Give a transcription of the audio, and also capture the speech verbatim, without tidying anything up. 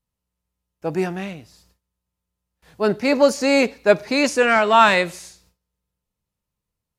They'll be amazed. When people see the peace in our lives,